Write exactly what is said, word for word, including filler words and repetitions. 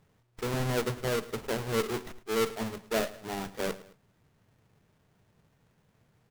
During overflow, the cohort explored on the debt market.